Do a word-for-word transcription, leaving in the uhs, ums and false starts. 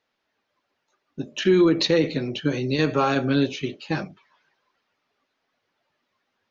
The two were taken to a nearby military camp.